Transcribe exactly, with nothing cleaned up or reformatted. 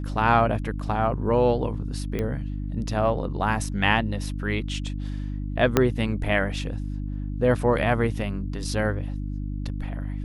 cloud after cloud roll over the spirit, until at last madness preached, everything perisheth, therefore everything deserveth to perish.